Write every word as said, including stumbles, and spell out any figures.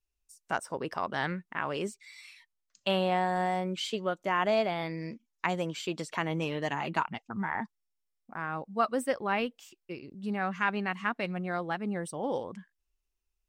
That's what we call them, owies. And she looked at it, and I think she just kind of knew that I had gotten it from her. Wow. What was it like, you know, having that happen when you're eleven years old?